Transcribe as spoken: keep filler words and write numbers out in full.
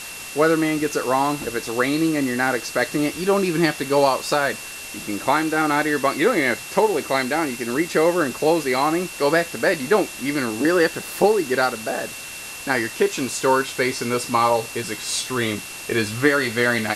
weatherman gets it wrong. If it's raining and you're not expecting it, you don't even have to go outside. You can climb down out of your bunk. You don't even have to totally climb down. You can reach over and close the awning, go back to bed. You don't even really have to fully get out of bed. Now, your kitchen storage space in this model is extreme. It is very, very nice.